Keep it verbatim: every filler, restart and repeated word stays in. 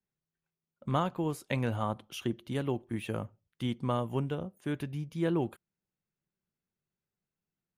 Markus Engelhardt schrieb Dialogbücher, Dietmar Wunder führte die Dialogregie.